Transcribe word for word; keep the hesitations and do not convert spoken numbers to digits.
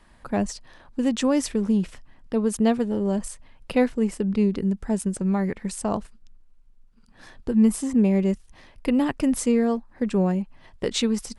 crest, with a joyous relief that was nevertheless carefully subdued in the presence of Margaret herself. But Missus Meredith could not conceal her joy that she was to